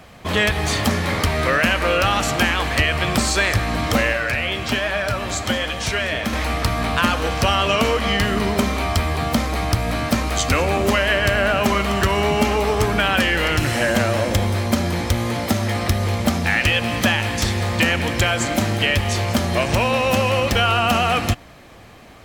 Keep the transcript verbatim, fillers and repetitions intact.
Get forever lost now, heaven sent, where angels better tread. I will follow you. There's nowhere I wouldn't go, not even hell. And if that devil doesn't get a hold